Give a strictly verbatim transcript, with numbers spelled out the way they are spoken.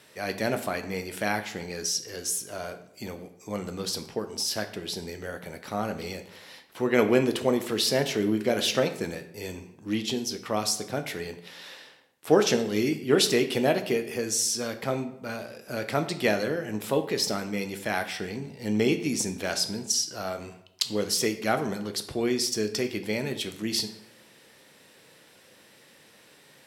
identified manufacturing as, as uh, you know, one of the most important sectors in the American economy. And if we're going to win the twenty-first century, we've got to strengthen it in regions across the country. And fortunately, your state, Connecticut, has uh, come uh, uh, come together and focused on manufacturing and made these investments um, where the state government looks poised to take advantage of recent